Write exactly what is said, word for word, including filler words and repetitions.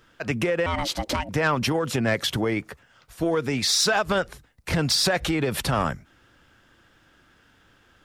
To get in to take down Georgia next week for the seventh consecutive time.